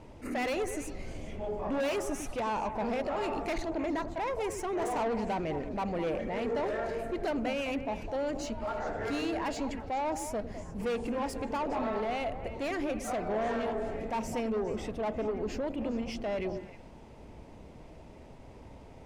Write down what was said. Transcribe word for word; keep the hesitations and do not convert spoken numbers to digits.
diferenças, doenças que ocorrem, e questão também da prevenção da saúde da, da mulher, né? Então, e também é importante que a gente possa ver que no Hospital da Mulher tem a Rede Cegonha, que está sendo estruturada pelo, junto do Ministério